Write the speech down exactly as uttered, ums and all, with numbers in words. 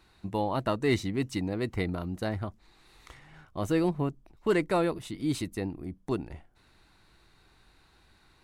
无啊，到底是要进啊要退嘛，毋知吼。哦，所以讲佛佛的教育是以实践为本的。